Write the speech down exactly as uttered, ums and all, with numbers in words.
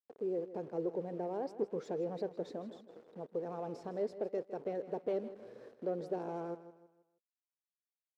i tancar el document d'abast i prosseguir amb les actuacions. No podem avançar més perquè depèn doncs, de